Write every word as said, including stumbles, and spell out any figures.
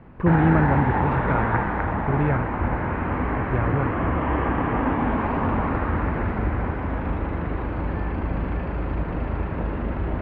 พรุ่งนี้มันวันหยุดราชการรู้หรือยังยาวด้วย